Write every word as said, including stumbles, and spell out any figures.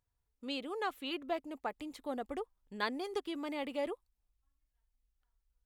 మీరు నా ఫీడ్ బ్యాక్ని పట్టించుకోనప్పుడు నన్నెందుకు ఇమ్మని అడిగారు?